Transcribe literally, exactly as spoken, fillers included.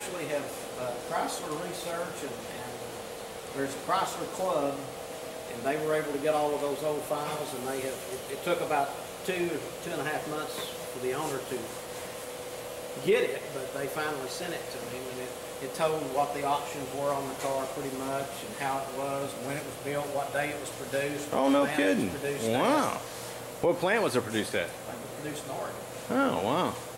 We have uh, Chrysler Research, and, and there's a Chrysler Club, and they were able to get all of those old files, and they have, it, it took about two, two and a half months for the owner to get it, but they finally sent it to him, and it, it told what the options were on the car pretty much, and how it was, when it was built, what day it was produced. Oh, no kidding. Wow. At. What plant was it produced at? It was produced in Oregon. Oh, wow.